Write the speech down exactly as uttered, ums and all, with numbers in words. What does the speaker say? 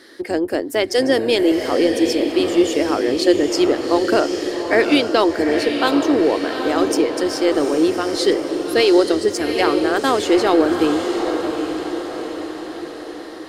恳恳，在真正面临考验之前，必须学好人生的基本功课，而运动可能是帮助我们了解这些的唯一方式。所以我总是强调，拿到学校文凭